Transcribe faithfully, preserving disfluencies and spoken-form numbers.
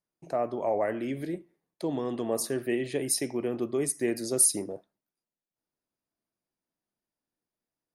Sentado ao ar livre, tomando uma cerveja e segurando dois dedos acima.